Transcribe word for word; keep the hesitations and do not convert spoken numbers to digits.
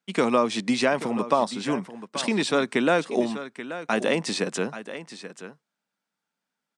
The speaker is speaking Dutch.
microhorloges die zijn voor een bepaald seizoen. Misschien is het wel een keer leuk om uiteen te zetten